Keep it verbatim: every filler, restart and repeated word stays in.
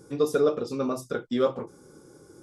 ser la persona más atractiva porque